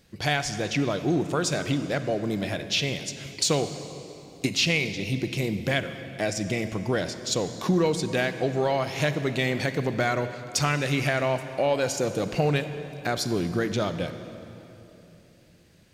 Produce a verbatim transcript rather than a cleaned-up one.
passes that you're like, ooh, first half, he, that ball wouldn't even have had a chance. So it changed, and he became better as the game progressed. So kudos to Dak. Overall, heck of a game, heck of a battle. Time that he had off, all that stuff. The opponent, absolutely. Great job, Dak.